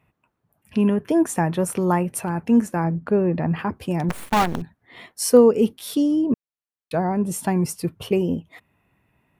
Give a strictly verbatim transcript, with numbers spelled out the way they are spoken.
You know, things are just lighter, things that are good and happy and fun. So a key around this time is to play.